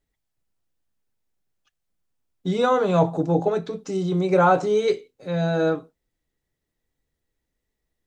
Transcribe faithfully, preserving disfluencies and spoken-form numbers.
Io mi occupo, come tutti gli immigrati, eh,